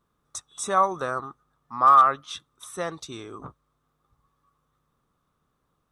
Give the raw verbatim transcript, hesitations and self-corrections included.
Tell them Marge sent you.